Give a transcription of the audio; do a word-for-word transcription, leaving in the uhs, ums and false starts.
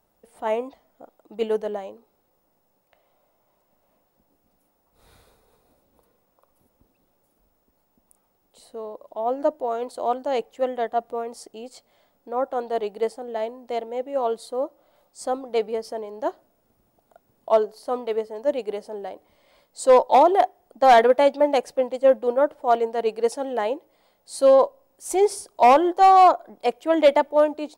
find uh, below the line. So, all the points, all the actual data points is not on the regression line, there may be also some deviation in the all some deviation in the regression line. So, all uh, the advertisement expenditure do not fall in the regression line. So, since all the actual data point is